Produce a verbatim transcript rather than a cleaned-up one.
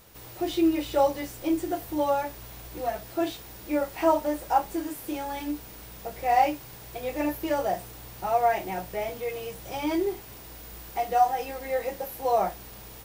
pushing your shoulders into the floor. You want to push your pelvis up to the ceiling, okay? And you're going to feel this. All right, now bend your knees in and don't let your rear hit the floor.